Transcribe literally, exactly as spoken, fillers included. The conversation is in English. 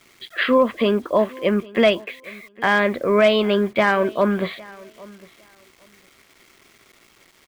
dropping off in flakes and raining down on the